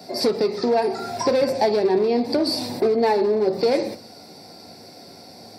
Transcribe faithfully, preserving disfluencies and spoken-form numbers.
Se efectúan tres allanamientos, una en un hotel,